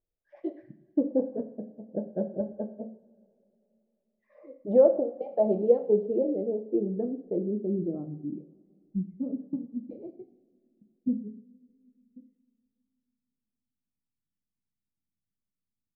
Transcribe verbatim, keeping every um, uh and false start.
जो तुमने पहेलियाँ पूछी है मैंने उसके एकदम सही-सही जवाब दिए। जो तुमने